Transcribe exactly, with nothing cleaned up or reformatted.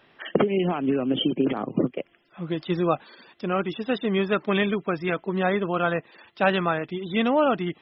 အသေးသေးဆိုတာမျိုးတော့မရှိသေးပါဘူးဟုတ်ကဲ့ဟုတ်ကဲ့ကျေးဇူးပါကျွန်တော်တို့ဒီရှစ်ဆယ့်ရှစ်မျိုးဆက်ပွင့်လင်းလူဖွဲ့စည်းကကိုမြရေးသဘောထားလဲကြားကြပါတယ်ဒီအရင်တော့ကတော့ဒီ